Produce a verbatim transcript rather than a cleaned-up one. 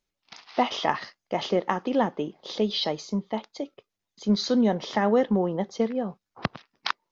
Bellach, gellir adeiladu lleisiau synthetig, sy'n swnio'n llawer mwy naturiol.